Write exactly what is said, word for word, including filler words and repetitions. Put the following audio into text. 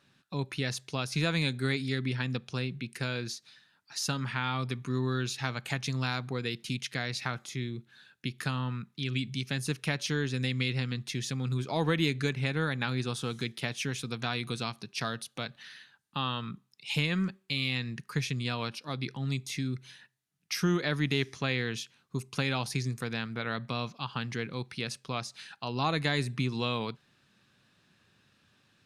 O P S plus. He's having a great year behind the plate because somehow the Brewers have a catching lab where they teach guys how to become elite defensive catchers, and they made him into someone who's already a good hitter, and now he's also a good catcher, so the value goes off the charts. But um, him and Christian Yelich are the only two true everyday players who've played all season for them that are above one hundred O P S plus. A lot of guys below.